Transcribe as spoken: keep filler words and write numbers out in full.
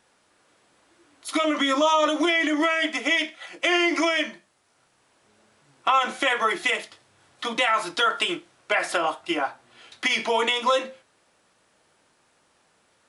It's going to be a lot of wind and rain to hit England on February fifth, two thousand thirteen. Best of luck to ya, people in England.